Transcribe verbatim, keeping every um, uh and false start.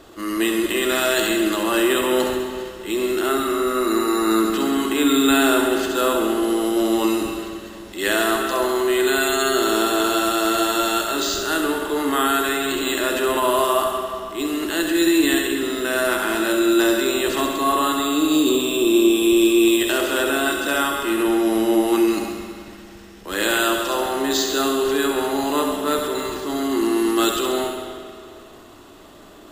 من إله غيره إن أنتم إلا مفترون يا قوم لا أسألكم عليه أجرا إن أجري إلا على الذي فطرني أفلا تعقلون ويا قوم استغفروا ربكم ثم توبوا